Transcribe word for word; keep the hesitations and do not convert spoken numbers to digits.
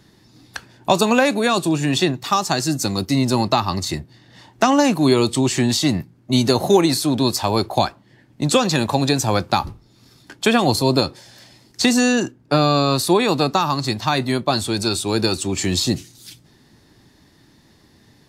哦，整个类股要有族群性，它才是整个定义中的大行情。当类股有了族群性，你的获利速度才会快，你赚钱的空间才会大。就像我说的，其实呃，所有的大行情它一定会伴随着所谓的族群性。